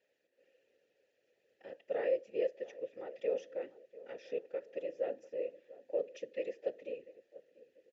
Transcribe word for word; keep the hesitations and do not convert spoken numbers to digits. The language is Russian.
Отправить весточку смотрешка. Ошибка авторизации. Код четыреста три.